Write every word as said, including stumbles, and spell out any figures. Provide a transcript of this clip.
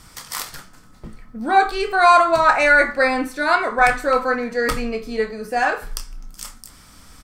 Rookie for Ottawa, Eric Brandstrom. Retro for New Jersey, Nikita Gusev.